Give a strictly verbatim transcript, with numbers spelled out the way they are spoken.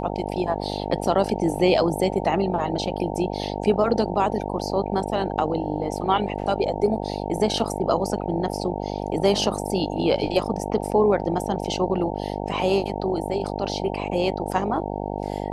اتحطت فيها اتصرفت ازاي، او ازاي تتعامل مع المشاكل دي. في برضك بعض الكورسات مثلا او صناع المحتوى بيقدموا ازاي الشخص يبقى واثق من نفسه، ازاي الشخص ي- ياخد ستيب فورورد مثلا في شغله في حياته، ازاي يختار شريك حياته، فاهمه؟